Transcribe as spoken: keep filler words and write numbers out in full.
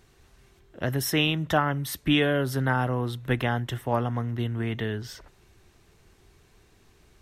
At the same time, spears and arrows began to fall among the invaders.